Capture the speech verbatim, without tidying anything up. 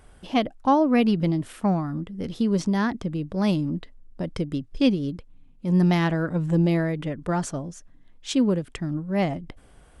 He had already been informed that he was not to be blamed, but to be pitied, in the matter of the marriage at Brussels. She would have turned red.